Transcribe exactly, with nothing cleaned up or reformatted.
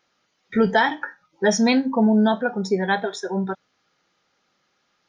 Plutarc l'esment com un noble considerat el segon per.